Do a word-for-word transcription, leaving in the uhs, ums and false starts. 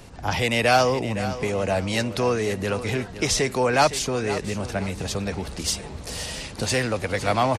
ha generado un empeoramiento de, de lo que es el, ese colapso de, de nuestra administración de justicia. Entonces, lo que reclamamos